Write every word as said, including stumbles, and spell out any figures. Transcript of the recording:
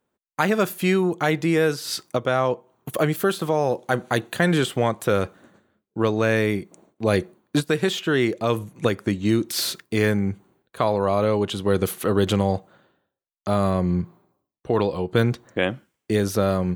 I have a few ideas about, I mean, first of all, I, I kind of just want to relay, like, just the history of, like, the Utes in Colorado, which is where the original um, portal opened. Okay. Is, um,